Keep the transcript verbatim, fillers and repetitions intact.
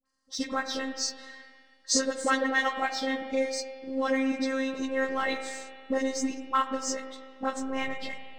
See questions? So the fundamental question is, what are you doing in your life that is the opposite of managing?